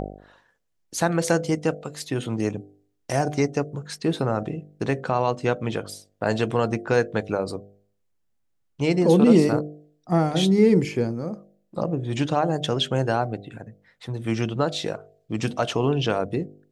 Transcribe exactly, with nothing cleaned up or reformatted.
Sen mesela diyet yapmak istiyorsun diyelim. Eğer diyet yapmak istiyorsan abi direkt kahvaltı yapmayacaksın. Bence buna dikkat etmek lazım. Niye diye O niye? sorarsan Aa, işte niyeymiş yani o? abi vücut halen çalışmaya devam ediyor yani. Şimdi vücudun aç ya. Vücut aç olunca abi